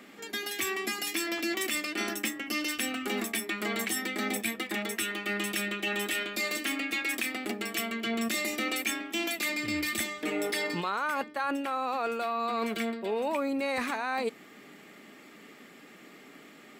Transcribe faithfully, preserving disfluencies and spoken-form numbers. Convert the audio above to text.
Mata nolong uine hai